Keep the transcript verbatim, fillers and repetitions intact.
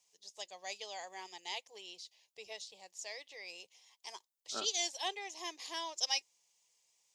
just like a regular around the neck leash because she had surgery, and she uh. is under ten pounds. I'm like,